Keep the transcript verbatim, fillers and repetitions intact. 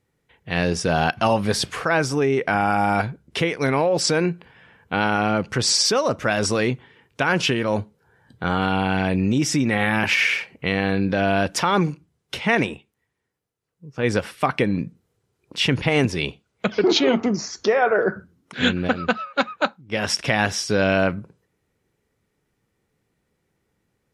as uh, Elvis Presley, uh, Caitlin Olsen, uh, Priscilla Presley, Don Cheadle, uh, Niecy Nash, and uh, Tom Kenny plays a fucking chimpanzee. A chimp scatter. And then guest cast uh,